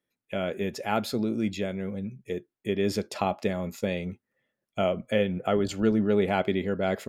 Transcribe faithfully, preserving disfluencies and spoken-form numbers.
Uh, it's absolutely genuine. It it is a top-down thing. Um, and I was really, really happy to hear back